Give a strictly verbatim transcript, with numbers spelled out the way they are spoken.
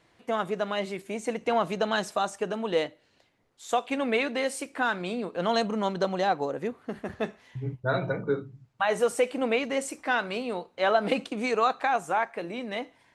tem uma vida mais difícil, ele tem uma vida mais fácil que a da mulher. Só que no meio desse caminho, eu não lembro o nome da mulher agora, viu? Não, tranquilo. Mas eu sei que no meio desse caminho, ela meio que virou a casaca ali, né?